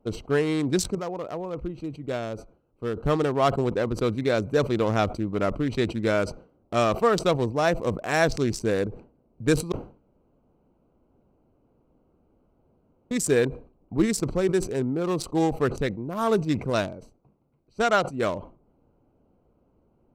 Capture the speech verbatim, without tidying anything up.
the screen, just because I want to I want to appreciate you guys for coming and rocking with the episodes. You guys definitely don't have to, but I appreciate you guys. Uh, first up was Life of Ashley said, this was, he said, we used to play this in middle school for technology class. Shout out to y'all.